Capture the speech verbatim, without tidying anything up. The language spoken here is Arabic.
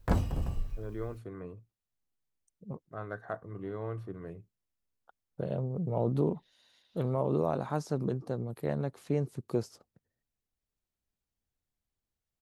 مليون في المية. عندك حق، مليون في المية. فاهم الموضوع؟ الموضوع على حسب انت مكانك فين في القصة.